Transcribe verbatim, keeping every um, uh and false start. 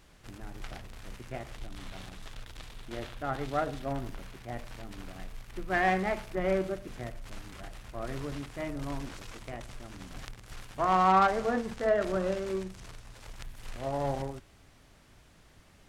in ninety-five. But the cat's coming back. Yes, thought he wasn't going to, but the cat's coming back. The very next day, but the cat's coming back. Thought he wouldn't stay no longer, but the cat's coming back. Thought he wouldn't stay away. Oh,